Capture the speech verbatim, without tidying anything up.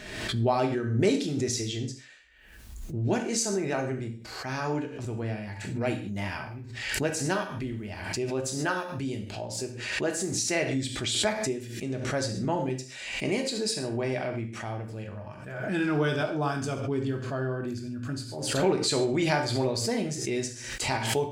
while you're making decisions, what is something that I'm going to be proud of the way I act right now? Let's not be reactive. Let's not be impulsive. Let's instead use perspective in the present moment and answer this in a way I'll be proud of later on. Yeah, and in a way that lines up with your priorities and your principles, right? Totally. So what we have as one of those things is tactful